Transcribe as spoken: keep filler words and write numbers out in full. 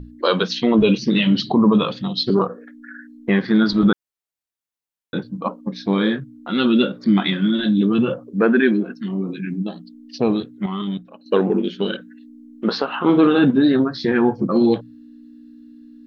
بس في مدرسين يعني مش كله بدأ في نفس الوقت. يعني في ناس بدأت متأخر شوية. أنا بدأت مع يعني أنا اللي بدأ بدري بدأت مع بدري اللي بدأت متأخر بدأت معاه متأخر برضه شوية. بس الحمد لله الدنيا ماشية. هو في الأول